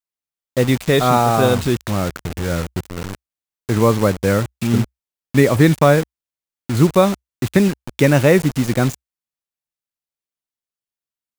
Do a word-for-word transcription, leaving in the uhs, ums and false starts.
Education ah, ist ja natürlich... Okay, yeah, it was right there. Mhm. Nee, auf jeden Fall super. Ich finde generell, wie diese ganzen